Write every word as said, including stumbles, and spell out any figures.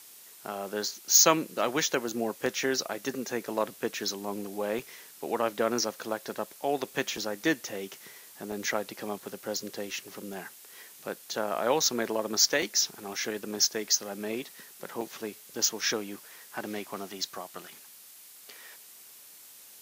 Uh, there's some, I wish there was more pictures. I didn't take a lot of pictures along the way, but what I've done is I've collected up all the pictures I did take and then tried to come up with a presentation from there. But uh, I also made a lot of mistakes, and I'll show you the mistakes that I made, but hopefully this will show you how to make one of these properly.